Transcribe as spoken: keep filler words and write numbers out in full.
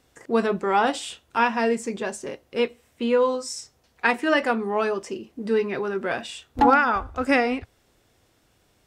with a brush, I highly suggest it. It feels, I feel like I'm royalty doing it with a brush. Wow, okay.